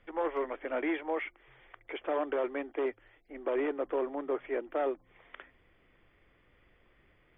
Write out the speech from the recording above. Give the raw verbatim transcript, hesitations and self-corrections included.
los nacionalismos que estaban realmente invadiendo a todo el mundo occidental.